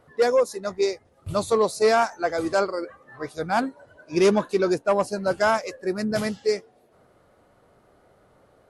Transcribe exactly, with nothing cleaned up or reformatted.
Santiago, sino que no solo sea la capital re- regional, y creemos que lo que estamos haciendo acá es tremendamente